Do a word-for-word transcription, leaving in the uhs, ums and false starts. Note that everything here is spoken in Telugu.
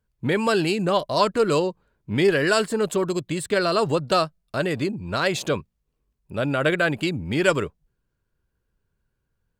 మిమ్మల్ని నా ఆటోలో మీరెళ్ళాల్సిన చోటుకు తీసుకెళ్ళాలా వద్దా అనేది నా ఇష్టం. నన్నడగడానికి మీరెవరు?